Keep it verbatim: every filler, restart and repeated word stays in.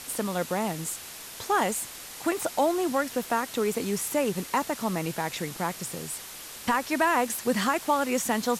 similar brands. Plus, Quince only works with factories that use safe and ethical manufacturing practices. Pack your bags with high-quality essentials